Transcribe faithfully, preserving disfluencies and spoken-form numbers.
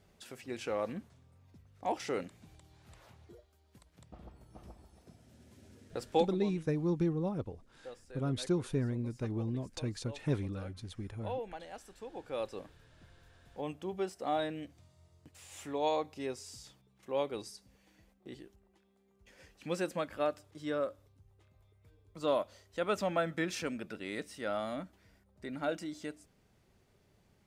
Für viel Schaden. Auch schön. Das Pokémon, I believe they will be reliable, but I'm still fearing that they will not take such heavy loads as we'd hoped. Oh, meine erste Turbokarte. Und du bist ein Florges. Florges. Ich, ich muss jetzt mal gerade hier... So, ich habe jetzt mal meinen Bildschirm gedreht, ja. Den halte ich jetzt